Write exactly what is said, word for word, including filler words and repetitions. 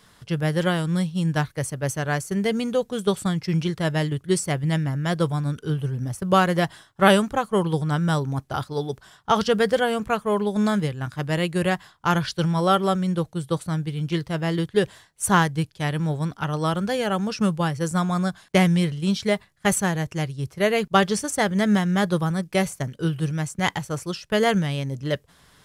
Göyçəbəli rayonu Hindar qəsəbəsi ərazisində min doqquz yüz doxsan üçüncü il təvəllüdlü Səbinə Məmmədovanın öldürülməsi barədə rayon prokurorluğuna məlumat daxil olub. Ağcabədi rayon prokurorluğundan verilən xəbərə görə araşdırmalarla min doqquz yüz doxsan birinci il təvəllüdlü Sadiq Kərimovun aralarında yaranmış mübahisə zamanı dəmir linçlə xəsarətlər yetirərək bacısı Səbinə Məmmədovanı qəsdən öldürməsinə əsaslı şübhələr müəyyən edilib.